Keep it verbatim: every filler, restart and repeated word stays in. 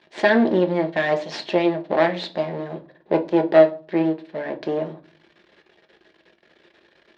Some even advise a strain of Water Spaniel with the above breed for a deal.